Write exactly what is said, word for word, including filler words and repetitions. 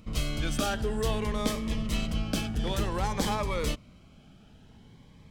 just like a road runner going around the highway.